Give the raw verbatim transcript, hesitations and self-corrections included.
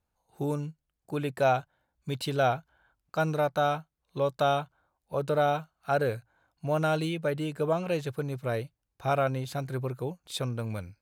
हुन, कुलिका, मिथिला, कानराता, लता, ओडरा आरो मनाहली बायदि गोबां रायजोफोरनिफ्राय भारानि सान्थ्रिफोरखौ थिसनदोंमोन।